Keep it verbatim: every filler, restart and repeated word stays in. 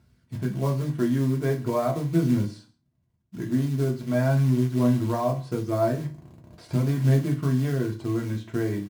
If it wasn't for you, they'd go out of business. The green goods man who's going to rob, says I, studied maybe for years to learn his trade.